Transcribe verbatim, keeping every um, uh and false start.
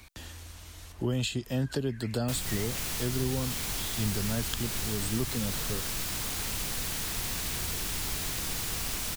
When she entered the dance floor, everyone in the nightclub was looking at her.